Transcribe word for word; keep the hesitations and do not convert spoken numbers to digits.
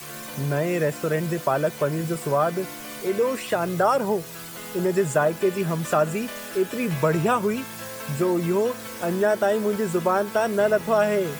नए रेस्टोरेंट जे पालक पनीर जो स्वादु एॾो शानदार हो। इन जे ज़ाइके जी हमसाज़ी एतिरी बढ़िया हुई, जो इहो अञा ताईं मुंहिंजी ज़ुबान तां न लथो आहे।